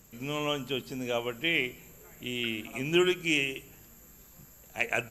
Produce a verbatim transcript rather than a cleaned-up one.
యజ్ఞంలోంచి వచ్చింది కాబట్టి ఈ ఇంద్రుడికి